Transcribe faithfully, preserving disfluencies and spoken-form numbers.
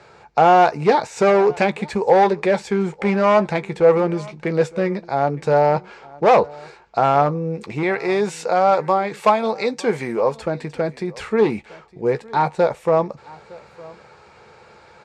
Uh, yeah, so thank you to all the guests who've been on. Thank you to everyone who's been listening. And, uh, well, um, here is uh, my final interview of twenty twenty-three with Atta from